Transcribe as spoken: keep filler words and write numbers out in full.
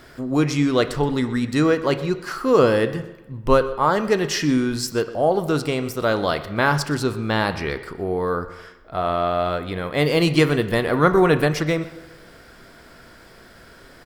Would you like totally redo it? Like you could, but I'm going to choose that all of those games that I liked, Masters of Magic or, uh, you know, any, any given adventure. Remember when Adventure Game...